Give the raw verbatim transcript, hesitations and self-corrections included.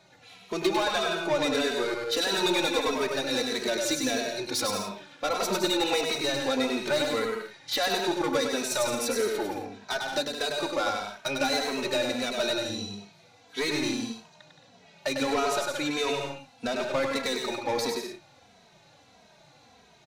Kung di mo alam kung ano yung driver, siya lang naman yung nag-convert ng electrical signal into sound. Para mas madali mong maintindihan kung ano yung driver, siya ang nagpo-provide ng sound sa earphone. At dagdag ko pa, ang diaphragm na gamit nga pala ni Realme ay gawa sa premium nanoparticle composite